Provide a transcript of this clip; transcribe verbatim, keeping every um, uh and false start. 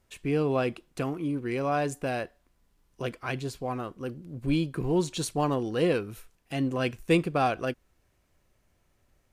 spiel, like, don't you realize that, like, I just want to, like, we ghouls just want to live, and, like, think about, like,